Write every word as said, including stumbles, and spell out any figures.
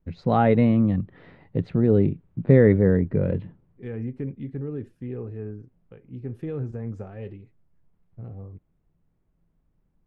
They're sliding, and it's really very, very good. Yeah, you can you can really feel his like, you can feel his anxiety. Um,